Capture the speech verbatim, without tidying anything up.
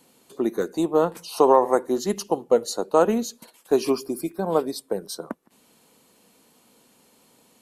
Explicativa sobre els requisits compensatoris que justifiquen la dispensa.